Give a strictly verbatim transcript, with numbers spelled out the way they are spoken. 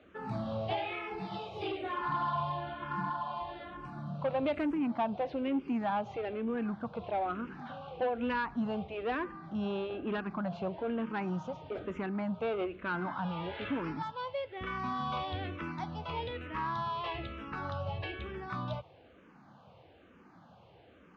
Colombia Canta y Encanta es una entidad sin ánimo de lucro que trabaja por la identidad y, y la reconexión con las raíces, especialmente dedicado a niños y jóvenes.